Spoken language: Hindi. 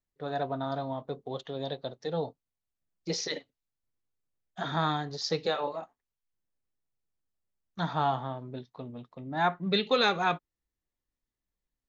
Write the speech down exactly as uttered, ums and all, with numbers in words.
वगैरह बना रहे हो वहाँ पे पोस्ट वगैरह करते रहो, जिससे, हाँ जिससे क्या होगा। हाँ हाँ बिल्कुल बिल्कुल, मैं आप बिल्कुल आप, आप